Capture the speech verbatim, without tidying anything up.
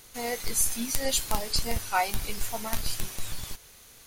Ist diese Spalte rein informativ?